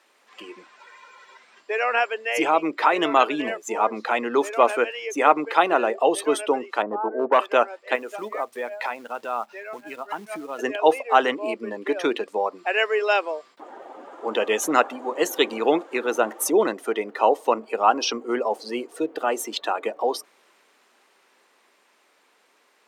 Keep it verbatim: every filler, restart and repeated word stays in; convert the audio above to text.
geben. Sie haben keine Marine, sie haben keine Luftwaffe, sie haben keinerlei Ausrüstung, keine Beobachter, keine Flugabwehr, kein Radar und ihre Anführer sind auf allen Ebenen getötet worden. Unterdessen hat die U S-Regierung ihre Sanktionen für den Kauf von iranischem Öl auf See für dreißig Tage ausgesetzt.